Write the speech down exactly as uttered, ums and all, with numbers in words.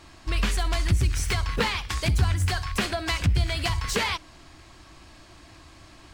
Make somebody a six step back. They try to step to the max, then they got jacked.